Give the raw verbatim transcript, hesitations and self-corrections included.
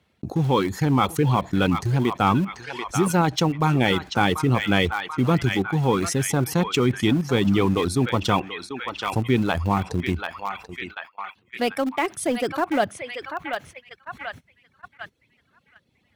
Quốc hội khai mạc phiên họp lần thứ hai mươi tám. Diễn ra trong ba ngày tại phiên họp này, Ủy ban Thường vụ Quốc hội sẽ xem xét cho ý kiến về nhiều nội dung quan trọng. Phóng viên Lại Hoa thông tin. Về công tác xây dựng pháp luật,